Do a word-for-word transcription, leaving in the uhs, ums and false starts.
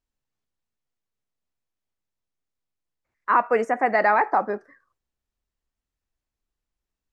A Polícia Federal é top.